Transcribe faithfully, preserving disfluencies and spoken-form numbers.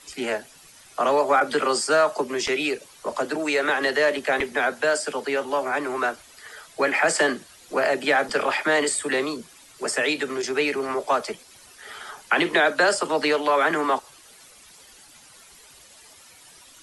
بها. رواه عبد الرزاق بن جرير، وقد روي معنى ذلك عن ابن عباس رضي الله عنهما والحسن وأبي عبد الرحمن السلمي وسعيد بن جبير المقاتل. عن ابن عباس رضي الله عنهما